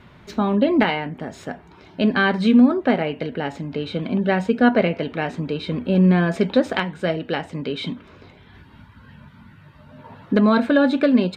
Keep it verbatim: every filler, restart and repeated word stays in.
is found in dianthus. In Argemone, parietal placentation. In Brassica, parietal placentation. In uh, Citrus, axial placentation. The morphological nature